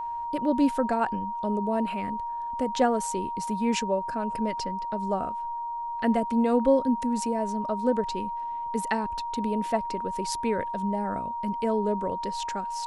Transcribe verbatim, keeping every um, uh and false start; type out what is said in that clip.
It will be forgotten, on the one hand, that jealousy is the usual concomitant of love, and that the noble enthusiasm of liberty is apt to be infected with a spirit of narrow and illiberal distrust.